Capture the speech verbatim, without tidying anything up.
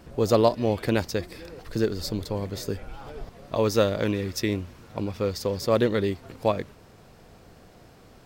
was a lot more kinetic because it was a summer tour, obviously. I was uh, only eighteen on my first tour, so I didn't really quite